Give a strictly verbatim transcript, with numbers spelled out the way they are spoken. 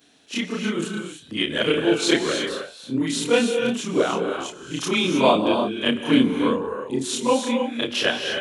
She produced the inevitable cigarettes, and we spent the two hours between London and Queenborough in smoking and chatting.